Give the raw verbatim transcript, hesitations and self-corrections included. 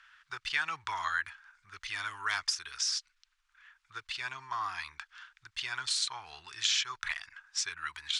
The piano bard, the piano rhapsodist. The piano mind, the piano soul is Chopin, said Rubinstein.